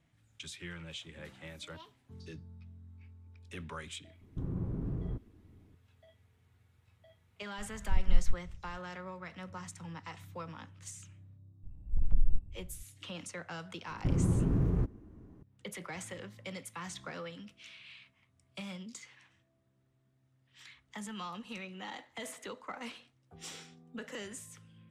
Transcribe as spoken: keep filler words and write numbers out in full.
Just hearing that she had cancer, it, it breaks you. Eliza is diagnosed with bilateral retinoblastoma at four months. It's cancer of the eyes. It's aggressive and it's fast growing. And as a mom hearing that, I still cry because